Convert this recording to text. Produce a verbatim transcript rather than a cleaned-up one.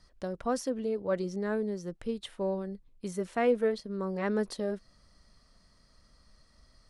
though possibly what is known as the peach fawn is the favorite among amateur